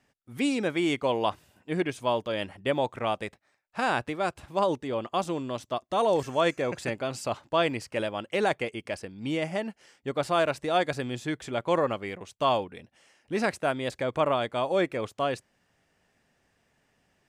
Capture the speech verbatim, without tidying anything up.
Viime viikolla Yhdysvaltojen demokraatit häätivät valtion asunnosta talousvaikeuksien kanssa painiskelevan eläkeikäisen miehen, joka sairasti aikaisemmin syksyllä koronavirustaudin. Lisäksi tämä mies käy paraikaa oikeustaistelua